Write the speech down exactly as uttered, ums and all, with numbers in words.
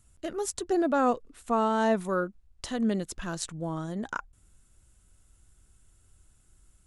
It must have been about five or ten minutes past one.